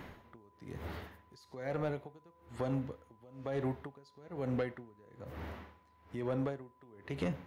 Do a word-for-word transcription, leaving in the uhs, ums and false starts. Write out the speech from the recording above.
To होती है। Square में रखोगे तो one one by root two का स्क्वायर वन बाई टू हो जाएगा, ये वन बाई रूट टू है, ठीक है।